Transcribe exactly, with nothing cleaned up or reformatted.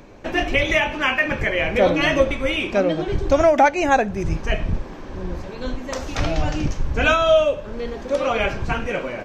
खेल ले यार, तू नाटक मत करे यार, मेरे को क्या है गोटी कोई करो, तुमने उठा के यहाँ रख दी थी। चल चलो चुप रहो यार, शांति रखो यार।